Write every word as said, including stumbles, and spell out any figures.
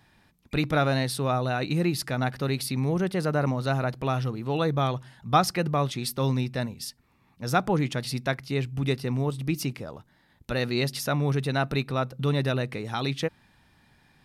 Pripravené sú ale aj ihriska, na ktorých si môžete zadarmo zahrať plážový volejbal, basketbal či stolný tenis. Zapožičať si taktiež budete môcť bicykel. Previesť sa môžete napríklad do nedalekej Haliče,